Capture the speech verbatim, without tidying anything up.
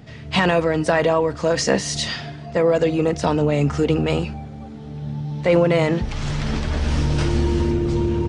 Hanover and Zidell were closest. There were other units on the way, including me. They went in.